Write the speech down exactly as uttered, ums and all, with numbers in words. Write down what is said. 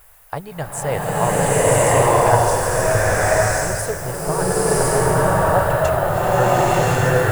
I need not say that all this was so fast. It was certainly fun. One or two